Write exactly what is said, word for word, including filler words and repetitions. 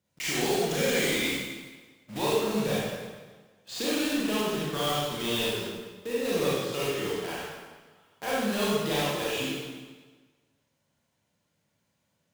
Okay, welcome back. Simpson comes across to me as a bit of a sociopath. I have no doubt that he